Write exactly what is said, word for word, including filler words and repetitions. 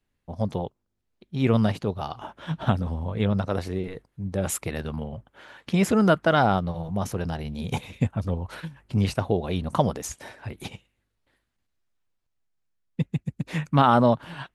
本当、いろんな人が、あの、いろんな形で出すけれども、気にするんだったら、あの、まあ、それなりにあの、気にした方がいいのかもです。はい。まあ、あの、